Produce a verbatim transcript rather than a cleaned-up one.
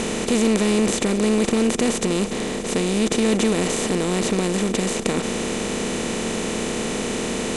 'Tis in vain struggling with one's destiny, so you to your Jewess, and I to my little Jessica.